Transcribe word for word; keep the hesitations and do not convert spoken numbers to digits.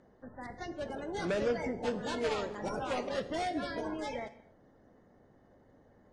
Tanto dalla mia ma non si sentire la tua presenza.